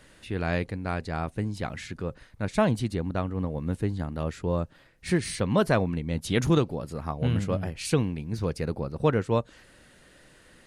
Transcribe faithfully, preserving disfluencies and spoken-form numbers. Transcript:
去来跟大家分享诗歌。那上一期节目当中呢，我们分享到说是什么在我们里面结出的果子哈，我们说哎圣灵所结的果子，或者说